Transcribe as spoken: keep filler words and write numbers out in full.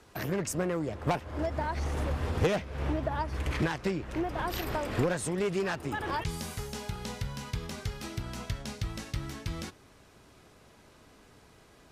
أخبرك اسمها وياك بر مد عشر إيه؟ مد عشر نعطيه مد عشر طول ورس وليدي نعطيه